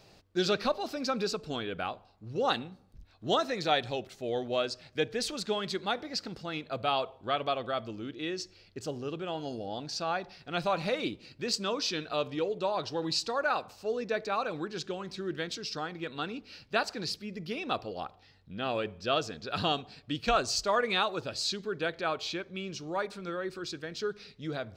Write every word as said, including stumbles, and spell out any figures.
There's a couple of things I'm disappointed about. One, one of the things I'd hoped for was that this was going to, my biggest complaint about Rattle Battle Grab the Loot is it's a little bit on the long side. And I thought, hey, this notion of the old dogs where we start out fully decked out and we're just going through adventures trying to get money, that's going to speed the game up a lot. No, it doesn't. Um, because starting out with a super decked out ship means right from the very first adventure, you have